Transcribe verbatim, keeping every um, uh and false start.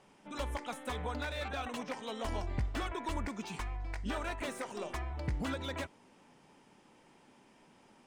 du la faqastal boo naree daanu mu jox la loxo loo dugg mu dugg ci yow rek ay soxla bu lëg la